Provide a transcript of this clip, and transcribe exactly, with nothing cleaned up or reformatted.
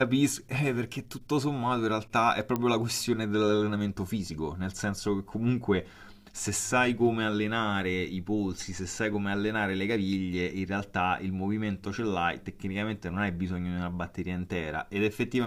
Capisco, eh, perché tutto sommato in realtà è proprio la questione dell'allenamento fisico, nel senso che comunque se sai come allenare i polsi, se sai come allenare le caviglie, in realtà il movimento ce l'hai, tecnicamente non hai bisogno di una batteria intera ed effettivamente